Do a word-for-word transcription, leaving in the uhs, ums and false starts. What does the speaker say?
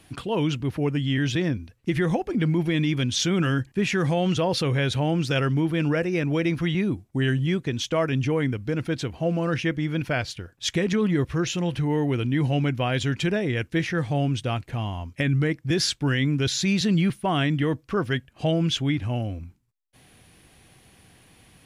close before the year's end. If you're hoping to move in even sooner, Fisher Homes also has homes that are move-in ready and waiting for you, where you can start enjoying the benefits of homeownership even faster. Schedule your personal tour with a new home advisor today at fisher homes dot com and make this spring the season you find your perfect home sweet home.